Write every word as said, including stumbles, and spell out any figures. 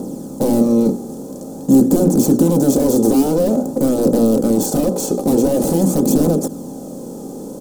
Um, je kunt, ze kunnen dus als het ware uh, uh, uh, straks, als jij geen vaccin hebt,